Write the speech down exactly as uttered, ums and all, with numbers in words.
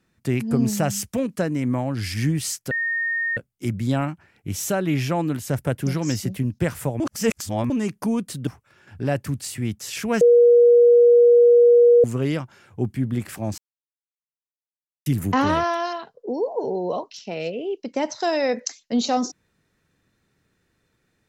Et comme mmh. ça, spontanément, juste, eh bien, et ça, les gens ne le savent pas toujours, Merci. mais c'est une performance. On écoute de... là tout de suite. Choisissez d'ouvrir au public français, s'il vous plaît. Ah, ouh, ok. Peut-être euh, une chanson.